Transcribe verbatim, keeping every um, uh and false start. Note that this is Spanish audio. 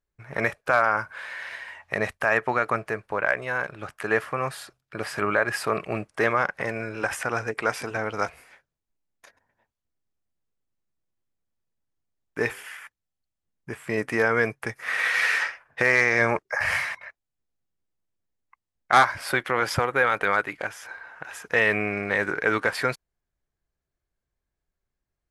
En esta, en esta época contemporánea, los teléfonos, los celulares son un tema en las salas de clases, la verdad. Def- definitivamente. Eh, ah, soy profesor de matemáticas as- en edu- educación.